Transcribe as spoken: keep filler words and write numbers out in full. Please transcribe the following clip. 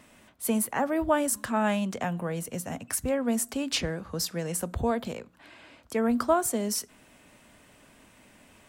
Since everyone is kind and Grace is an experienced teacher who's really supportive, during classes,